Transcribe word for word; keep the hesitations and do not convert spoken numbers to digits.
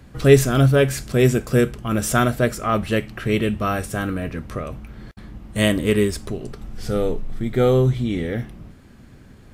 Play Sound Effects plays a clip on a sound effects object created by Sound Manager Pro, and it is pooled. So if we go here,